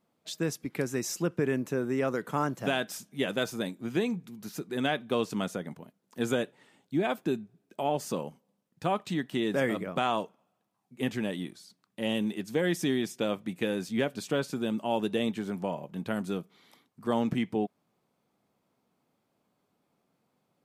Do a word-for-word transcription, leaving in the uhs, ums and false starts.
this because they slip it into the other content. That's yeah, that's the thing. The thing, and that goes to my second point, is that you have to also talk to your kids about go. internet use. And it's very serious stuff because you have to stress to them all the dangers involved in terms of grown people